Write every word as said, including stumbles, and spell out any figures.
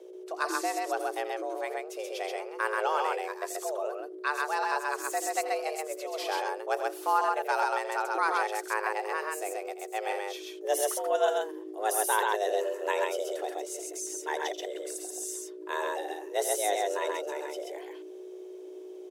to assess whether improving teaching and learning at the school, as well as assisting the institution with further developmental projects and enhancing its image. The school was started in nineteen twenty-six by J P Eustace, and this year is the ninety-ninth year.